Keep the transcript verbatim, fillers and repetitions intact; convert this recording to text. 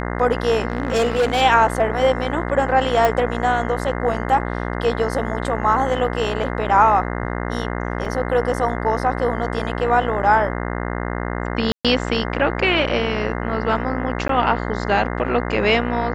porque él viene a hacerme de menos, pero en realidad él termina dándose cuenta que yo sé mucho más de lo que él esperaba. Y eso creo que son cosas que uno tiene que valorar. Sí, sí, creo que eh, nos vamos mucho a juzgar por lo que vemos,